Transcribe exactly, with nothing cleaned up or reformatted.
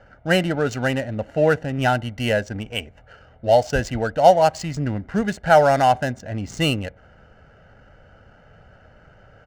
Randy Arozarena in the fourth, and Yandy Diaz in the eighth. Wall says he worked all offseason to improve his power on offense, and he's seeing it.